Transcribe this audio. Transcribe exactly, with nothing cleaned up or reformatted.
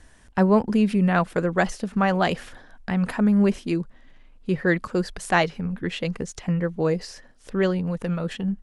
I won't leave you now for the rest of my life. I'm coming with you," he heard close beside him Grushenka's tender voice, thrilling with emotion.